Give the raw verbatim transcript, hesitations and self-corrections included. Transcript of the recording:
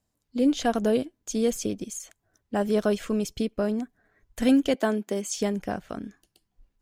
Linŝardoj tie sidis; la viroj fumis pipojn, trinketante sian kafon.